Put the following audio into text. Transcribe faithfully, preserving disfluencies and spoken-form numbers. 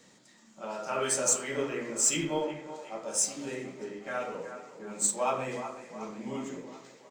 Uh, tal vez has oído de un siervo apacible y delicado, de un suave murmullo.